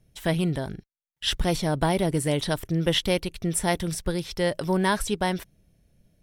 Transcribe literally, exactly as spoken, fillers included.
verhindern. Sprecher beider Gesellschaften bestätigten Zeitungsberichte, wonach sie beim